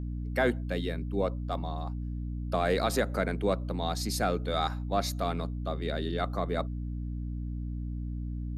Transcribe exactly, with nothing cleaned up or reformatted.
käyttäjien tuottamaa tai asiakkaiden tuottamaa sisältöä vastaanottavia ja jakavia